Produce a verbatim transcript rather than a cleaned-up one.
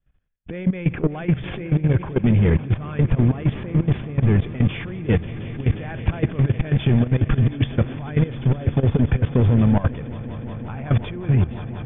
They make life-saving equipment here, designed to life-saving standards and treated with that type of attention when they produce the finest rifles and pistols on the market. I have two of these.